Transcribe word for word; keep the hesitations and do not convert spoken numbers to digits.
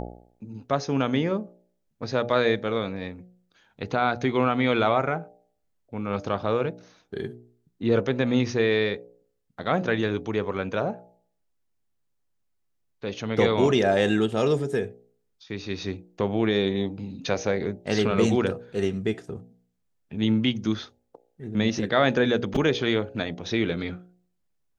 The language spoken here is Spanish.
Pasa un amigo, o sea, pa- eh, perdón, eh, está, estoy con un amigo en la barra, uno de los trabajadores, Sí. y de repente me dice, ¿acaba de entrar el Lupuria por la entrada? Entonces yo me quedo como, Topuria, el luchador de U F C. sí, sí, sí, Topure, ya sabes, El es una locura. invicto, el invicto. El Invictus. El Me dice, ¿acaba de invicto. entrar el Topure? Y yo digo, nada, imposible, amigo.